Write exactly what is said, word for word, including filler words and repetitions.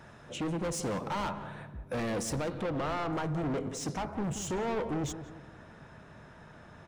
Tive que assim, ó, ah, é, você vai tomar magnésio, você está com sono,